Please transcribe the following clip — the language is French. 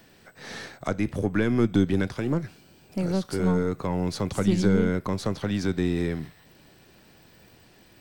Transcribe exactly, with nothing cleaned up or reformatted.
à des problèmes de bien-être animal. Exactement. Parce que quand on centralise, quand on centralise des,